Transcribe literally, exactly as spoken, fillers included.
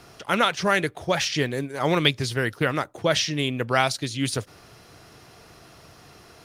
I'm not trying to question, and I want to make this very clear. I'm not questioning Nebraska's use of